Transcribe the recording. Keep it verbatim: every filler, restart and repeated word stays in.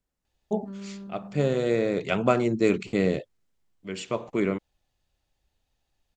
음, 앞에 양반인데 이렇게 멸시받고 이러면